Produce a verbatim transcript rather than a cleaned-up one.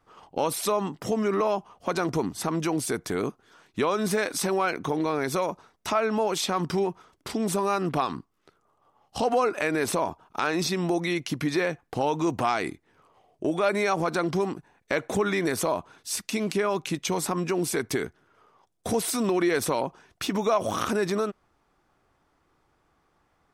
어썸 포뮬러 화장품 삼 종 세트, 연세 생활 건강에서 탈모 샴푸 풍성한 밤, 허벌앤에서 안심모기 기피제 버그바이, 오가니아 화장품 에콜린에서 스킨케어 기초 삼 종 세트, 코스놀이에서 피부가 환해지는